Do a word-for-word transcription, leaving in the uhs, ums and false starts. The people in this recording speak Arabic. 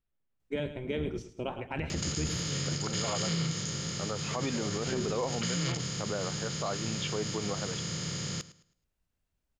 جا- كان جامد الصراحه، عليه حته وش. البن ده عالمي. انا اصحابي اللي مثلا بدوقهم منه، طب يا يا اسطى عايزين شويه بن واحنا ماشيين.